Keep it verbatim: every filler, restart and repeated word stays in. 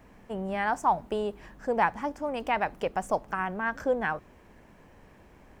อย่างเงี้ยแล้วสองปีคือแบบถ้าช่วงนี้แกแบบเก็บประสบการณ์มากขึ้นนะ